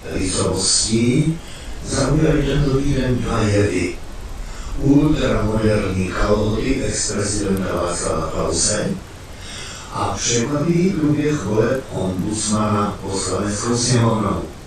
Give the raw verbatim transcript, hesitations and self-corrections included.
Lisovostí zaujaly tento týden dva jevy. Ultramoderní kalhoty ex-prezidenta Václava Klause a překvapivý průběh voleb ombudsmana Poslaneckou sněmovnou.